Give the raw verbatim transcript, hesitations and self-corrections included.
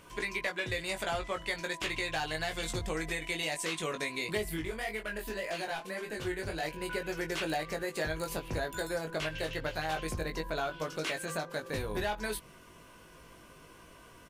Aspirin की tablet लेनी है, फ्लावर पॉट के अंदर इस तरीके से डाल लेना है, फिर उसको थोड़ी देर के लिए ऐसे ही छोड़ देंगे। गाइस वीडियो में आगे बढ़ने से अगर आपने अभी तक वीडियो को लाइक नहीं किया तो वीडियो को लाइक कर दे, चैनल को सब्सक्राइब कर दे और कमेंट करके बताएं आप इस तरह के फ्लावर पॉट को कैसे साफ करते हो। फिर आपने उस